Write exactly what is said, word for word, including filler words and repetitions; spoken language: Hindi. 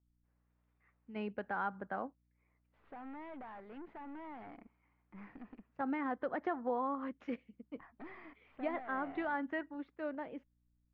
नहीं पता, आप बताओ। समय डार्लिंग, समय। समय हाथों, अच्छा वॉच। यार आप जो समय। आंसर पूछते हो ना,